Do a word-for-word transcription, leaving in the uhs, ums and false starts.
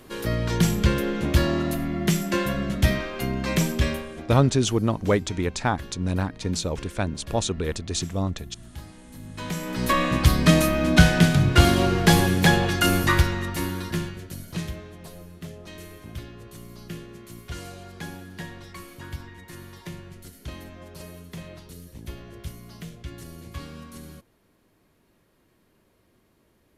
The hunters would not wait to be attacked and then act in self-defense, possibly at a disadvantage.